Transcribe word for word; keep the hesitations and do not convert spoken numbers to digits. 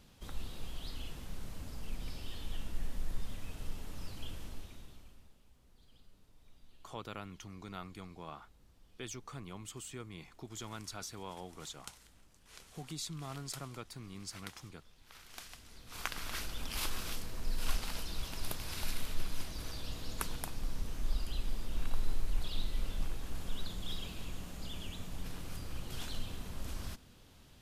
커다란 둥근 안경과 뾰족한 염소 수염이 구부정한 자세와 어우러져 호기심 많은 사람 같은 인상을 풍겼다.